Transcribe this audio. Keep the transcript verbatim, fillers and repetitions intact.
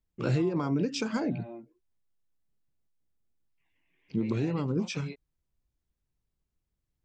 هي ما عملتش وبعدين حاجة. آه، يبقى هي هي ما قالت عملتش حاجة. رأي